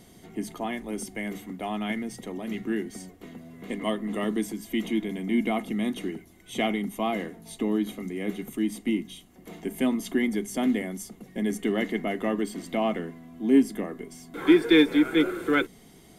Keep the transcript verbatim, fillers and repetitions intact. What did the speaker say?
His client list spans from Don Imus to Lenny Bruce. And Martin Garbus is featured in a new documentary, Shouting Fire, Stories from the Edge of Free Speech. The film screens at Sundance and is directed by Garbus' daughter, Liz Garbus. These days, do you think threats